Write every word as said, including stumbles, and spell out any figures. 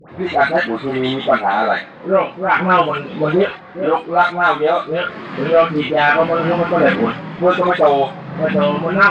วิธีการใช้ปุ๋ยเคมีมีปัญหาอะไรโรครากเน่ามันมันเยอะโรครากเน่าเยอะเนี่ยหรือเราฉีดยาก็มันมันก็ได้ผลมันก็ไม่โตไม่โตมันเน่า